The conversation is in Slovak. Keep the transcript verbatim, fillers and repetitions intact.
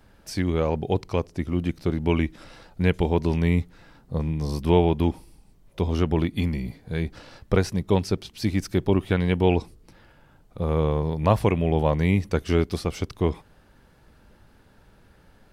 alebo odklad tých ľudí, ktorí boli nepohodlní z dôvodu toho, že boli iní. Hej. Presný koncept psychickej poruchy ani nebol uh, naformulovaný, takže to sa všetko